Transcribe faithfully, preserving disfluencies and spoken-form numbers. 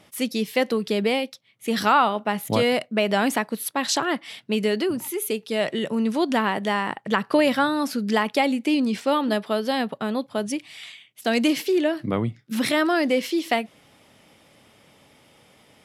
tu sais, qui est faite au Québec, c'est rare parce ouais. que, ben d'un, ça coûte super cher. Mais de deux aussi, c'est qu'au niveau de la, de, la, de la cohérence ou de la qualité uniforme d'un produit à un, un autre produit, c'est un défi, là. Ben oui. Vraiment un défi. Fait